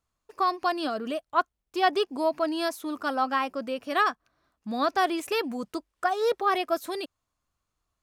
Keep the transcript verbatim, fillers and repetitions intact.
कम्पनीहरूले अत्यधिक गोपनीय शुल्क लगाएको देखेर म त रिसले भुतुक्कै परेको छु नि।